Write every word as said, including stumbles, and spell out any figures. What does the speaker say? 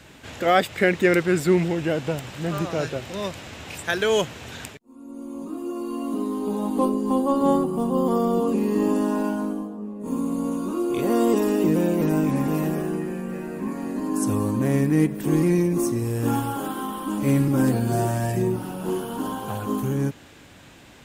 काश फ्रंट कैमरे पे जूम हो जाता, मैं दिखाता। Hello so many dreams yeah in my life.